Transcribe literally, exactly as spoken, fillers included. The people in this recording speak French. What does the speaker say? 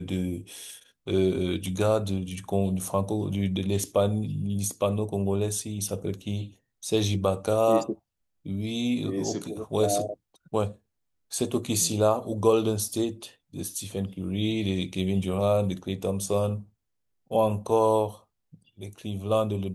de euh, du gars de, du, Con- du franco du, de l'Espagne, l'hispano-congolais, si, il s'appelle qui? Serge Et Ibaka. c'est Oui, euh, et c'est ok, pour ouais, c'est, ça. ouais. C'est ok ici là, ou Golden State, de Stephen Curry, de Kevin Durant, de Klay Thompson, ou encore les Cleveland de